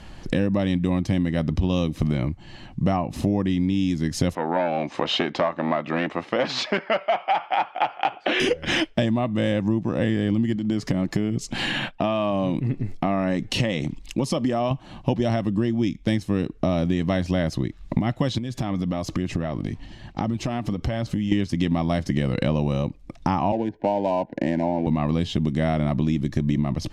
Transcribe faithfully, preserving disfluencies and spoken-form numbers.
Everybody in Dormtainment got the plug for them. About forty knees, except for Rome, for shit talking my dream profession. Hey, my bad, Rupert. Hey, hey, let me get the discount, cuz. Um, all right, K. What's up, y'all? Hope y'all have a great week. Thanks for uh, the advice last week. My question this time is about spirituality. I've been trying for the past few years to get my life together, LOL. I always fall off and on with my relationship with God, and I believe it could be my